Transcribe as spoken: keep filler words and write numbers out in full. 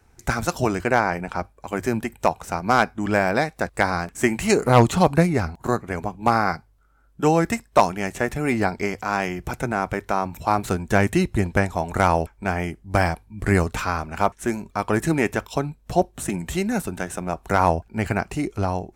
ตามสักคนเลยก็ได้นะครับอัลกอริทึม TikTok สามารถดูแลและจัดการสิ่งที่เราชอบได้อย่างรวดเร็วมากๆโดย TikTok เนี่ยใช้เทคโนโลยีอย่าง เอ ไอ พัฒนาไปตามความสนใจที่เปลี่ยนแปลงของเราในแบบเรียลไทม์นะครับซึ่งอัลกอริทึมเนี่ยจะค้นพบสิ่งที่น่าสนใจสำหรับเราในขณะที่เรา